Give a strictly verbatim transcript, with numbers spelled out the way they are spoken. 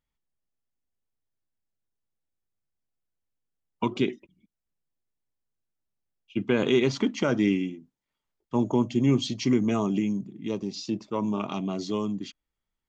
Ok, super. Et est-ce que tu as des... Ton contenu aussi, tu le mets en ligne. Il y a des sites comme euh, Amazon, des choses